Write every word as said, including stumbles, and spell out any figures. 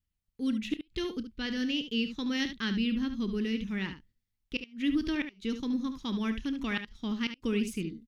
উদ্বৃত্ত উৎপাদনে এই সময়ত আৱিৰ্ভাৱ হ'বলৈ ধৰা কেন্দ্ৰীভূত ৰাজ্যসমূহক সমৰ্থন কৰাত সহায় কৰিছিল।